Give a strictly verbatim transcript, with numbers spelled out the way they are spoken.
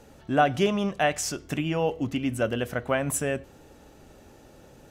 La Gaming X Trio utilizza delle frequenze